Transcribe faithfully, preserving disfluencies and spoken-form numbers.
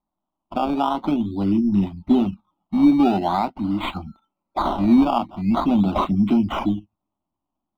该拉镇为缅甸伊洛瓦底省皮亚平县的行政区。